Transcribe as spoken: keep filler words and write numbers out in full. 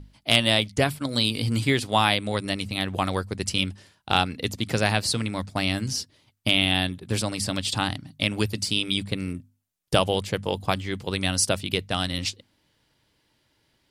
And I definitely, and here's why more than anything I'd want to work with the team. Um, it's because I have so many more plans and there's only so much time. And with the team, you can double, triple, quadruple the amount of stuff you get done in